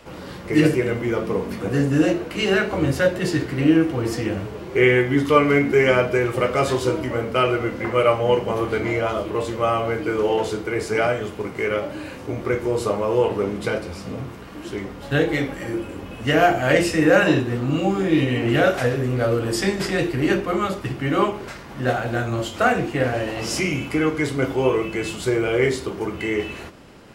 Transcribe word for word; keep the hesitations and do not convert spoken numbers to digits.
que desde, ya tienen vida propia. ¿Desde qué edad comenzaste a escribir poesía? Eh, virtualmente ante el fracaso sentimental de mi primer amor cuando tenía aproximadamente doce, trece años, porque era un precoz amador de muchachas, ¿no? Sí. O sea que eh, ya a esa edad, desde muy, ya en la adolescencia, escribías poemas, te inspiró la, la nostalgia. Eh. Sí, creo que es mejor que suceda esto, porque